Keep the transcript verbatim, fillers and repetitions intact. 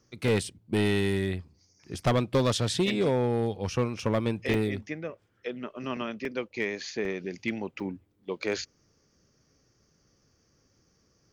¿Qué es? Eh, ¿Estaban todas así o, o son solamente...? Eh, entiendo, eh, no, no, no, entiendo que es eh, del Team Motul, lo que es